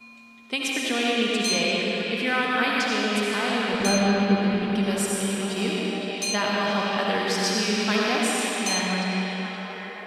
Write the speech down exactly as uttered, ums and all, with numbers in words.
Thanks for joining me today. If you're on iTunes, I would love if you would give us a review. That will help others to find us.